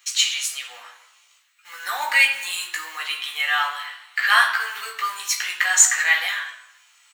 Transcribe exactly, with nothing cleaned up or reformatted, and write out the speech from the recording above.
через него. Много дней думали генералы, как им выполнить приказ короля.